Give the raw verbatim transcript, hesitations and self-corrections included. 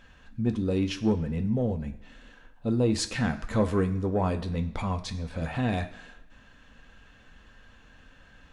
middle-aged woman in mourning, a lace cap covering the widening parting of her hair.